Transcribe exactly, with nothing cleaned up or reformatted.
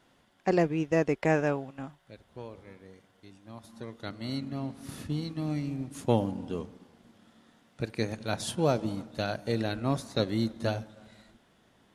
a la vida de cada uno. Percorrere il nostro cammino fino in fondo, perché la sua vita e la nostra vita